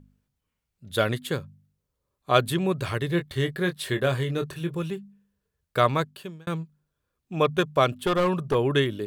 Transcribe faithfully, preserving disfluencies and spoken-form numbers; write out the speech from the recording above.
ଜାଣିଚ, ଆଜି ମୁଁ ଧାଡ଼ିରେ ଠିକ୍‌ରେ ଛିଡ଼ା ହେଇନଥିଲି ବୋଲି କାମାକ୍ଷୀ ମ୍ୟା'ମ୍ ମତେ ପାଞ୍ଚ ରାଉଣ୍ଡ ଦଉଡ଼େଇଲେ!